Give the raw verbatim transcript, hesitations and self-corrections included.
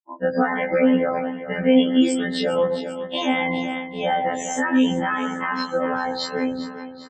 The planet radio, the Vinny Eastman Show, and, yeah, the Sunday Night Astro Live Stream.